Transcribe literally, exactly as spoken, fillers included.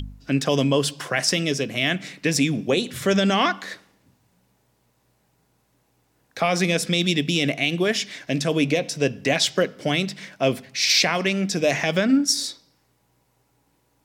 until the most pressing is at hand? Does he wait for the knock, causing us maybe to be in anguish until we get to the desperate point of shouting to the heavens?